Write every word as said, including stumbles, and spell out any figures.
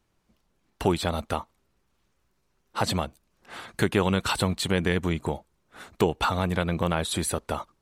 보이지 않았다. 하지만 그게 어느 가정집의 내부이고 또 방 안이라는 건 알 수 있었다.